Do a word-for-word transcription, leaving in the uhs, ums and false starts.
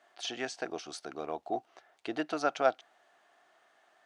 trzydziestego szóstego roku, kiedy to zaczęła